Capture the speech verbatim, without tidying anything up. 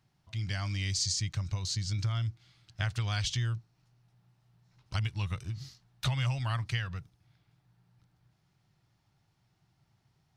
locking down the A C C come postseason time after last year. I mean, look, call me a homer, I don't care, but